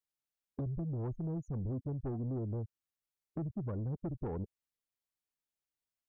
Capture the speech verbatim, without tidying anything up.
എന്തോ മോശമായി സംഭവിക്കാൻ പോകുന്നു എന്ന് എനിക്ക് വല്ലാത്തൊരു തോന്നൽ.